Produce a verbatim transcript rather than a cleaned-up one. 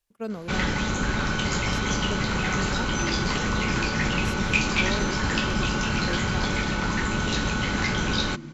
cronograma.